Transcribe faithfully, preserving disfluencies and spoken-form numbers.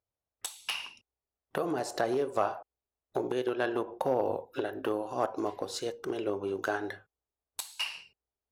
Thomas Tayeva obedo lalub kor ladwo ot moko cik me lobo Uganda.